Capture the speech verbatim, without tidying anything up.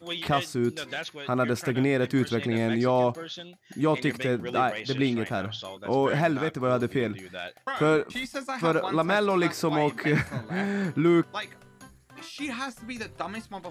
kass ut. Han hade stagnerat utvecklingen. Jag, jag tyckte, nej, det blir inget här. Och helvete vad jag hade fel. För, för Lamello liksom och Luke... She has to be the dumbest